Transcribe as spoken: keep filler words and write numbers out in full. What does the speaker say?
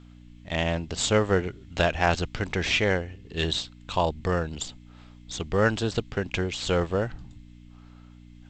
and the server that has a printer share is called Burns. So Burns is the printer server.